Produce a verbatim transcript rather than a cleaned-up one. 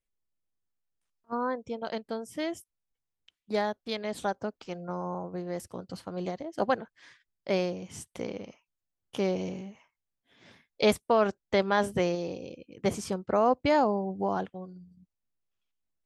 Ah, entiendo. Entonces, ya tienes rato que no vives con tus familiares, o bueno, este, que es por temas de decisión propia o hubo algún...